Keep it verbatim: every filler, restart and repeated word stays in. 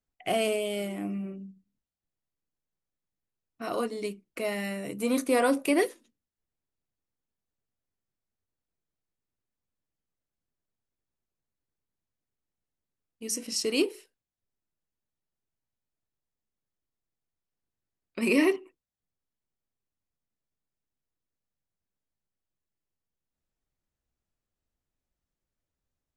آم، هقول لك آه، اديني اختيارات كده. يوسف الشريف. بجد.